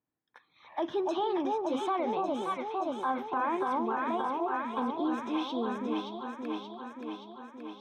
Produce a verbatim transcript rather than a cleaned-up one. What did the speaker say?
It contains the sediments of Barnes Moorhead and East Sheen.